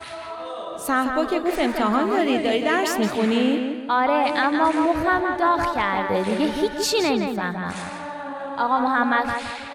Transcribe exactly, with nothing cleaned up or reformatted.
صحبا که گفت امتحان داری داری درس میخونی؟ آره اما مخم داغ کرده دیگه هیچی نمیفهمم. آقا محمد